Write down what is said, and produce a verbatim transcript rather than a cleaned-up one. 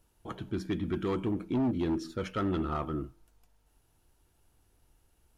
Bis wir die Bedeutung Indiens verstanden haben.